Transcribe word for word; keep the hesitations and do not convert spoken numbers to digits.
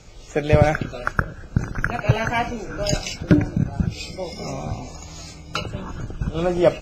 เสร็จเร็วนะแล้วก็ราคาถูกด้วยอ๋อแล้วเหยียบ